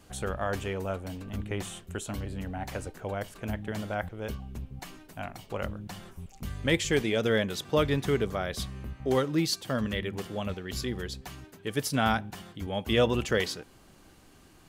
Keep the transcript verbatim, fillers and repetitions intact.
or R J eleven in case for some reason your Mac has a coax connector in the back of it. I don't know, whatever. Make sure the other end is plugged into a device or at least terminated with one of the receivers. If it's not, you won't be able to trace it.